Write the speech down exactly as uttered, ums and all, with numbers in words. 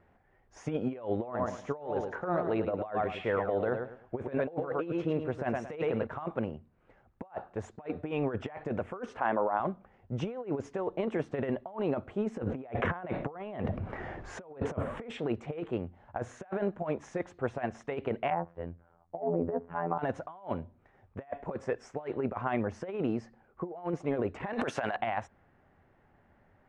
C E O Lawrence Stroll is currently the largest shareholder, with an over eighteen percent stake in the company. But despite being rejected the first time around, Geely was still interested in owning a piece of the iconic brand. So it's officially taking a seven point six percent stake in Aston, only this time on its own. That puts it slightly behind Mercedes, who owns nearly ten percent of Aston.